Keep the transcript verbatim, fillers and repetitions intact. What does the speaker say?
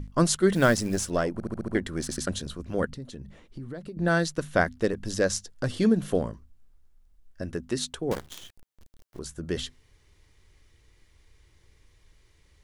On scrutinizing this light, weird to his assumptions with more attention, he recognized the fact that it possessed a human form, and that this torch was the bishop.